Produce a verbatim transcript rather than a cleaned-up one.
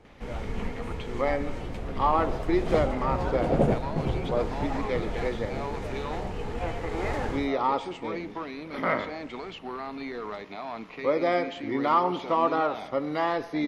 When our spiritual master was physically present, we asked him whether renounced order sannyasi